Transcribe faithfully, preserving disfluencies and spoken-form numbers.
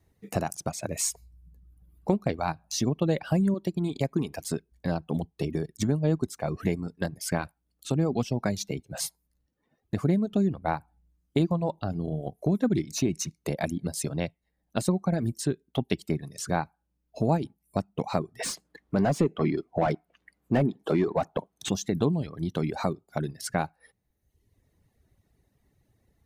ただ翼です。今回は仕事で汎用的に役に立つなと思っている自分がよく使うフレームなんですが、それをご紹介していきます。でフレームというのが、英語のあの ゴーダブリューワンエイチ ってありますよね。あそこからみっつ取ってきているんですが、Why, What, How です。まあ、なぜという Why、何という What、そしてどのようにという How があるんですが、